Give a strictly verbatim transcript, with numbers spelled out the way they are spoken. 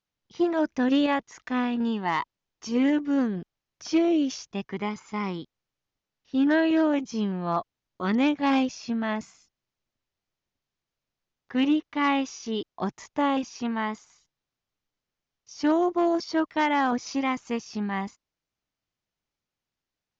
火の取り扱いには十分注意してください。火の用心をお願いします。繰り返しお伝えします。消防署からお知らせします。